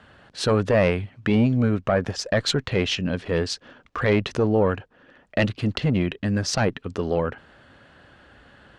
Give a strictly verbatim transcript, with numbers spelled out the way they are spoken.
So they, being moved by this exhortation of his, prayed to the Lord, and continued in the sight of the Lord.